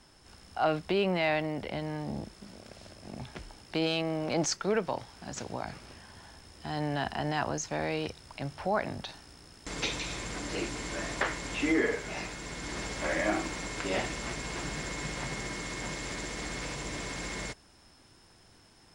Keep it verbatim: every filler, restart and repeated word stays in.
of being there and, and being inscrutable, as it were. And, uh, and that was very important. Cheers. I am. Yeah.